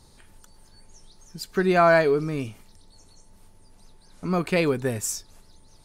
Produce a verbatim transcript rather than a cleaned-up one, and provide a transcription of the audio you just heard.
It's pretty alright with me. I'm okay with this.